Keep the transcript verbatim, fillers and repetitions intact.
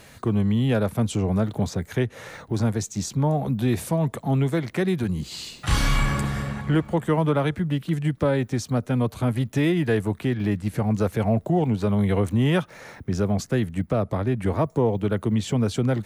Économie à la fin de ce journal consacré aux investissements des F A N C en Nouvelle-Calédonie. Le procureur de la République, Yves Dupas, était ce matin notre invité. Il a évoqué les différentes affaires en cours. Nous allons y revenir. Mais avant cela, Yves Dupas a parlé du rapport de la Commission nationale